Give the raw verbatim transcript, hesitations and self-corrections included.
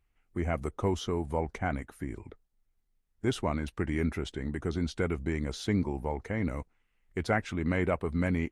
we have the Coso volcanic field. This one is pretty interesting because instead of being a single volcano, it's actually made up of many